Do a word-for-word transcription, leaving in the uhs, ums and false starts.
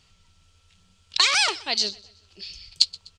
Ah! I just...